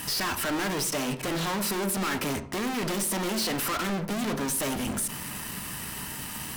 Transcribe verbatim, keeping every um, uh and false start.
Shop for Mother's Day, then Whole Foods Market. They're your destination for unbeatable savings.